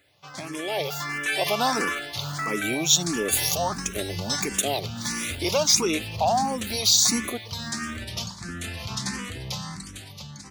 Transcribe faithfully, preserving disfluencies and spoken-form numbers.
and life of another by using your forked and crooked tongue. Eventually, all these secret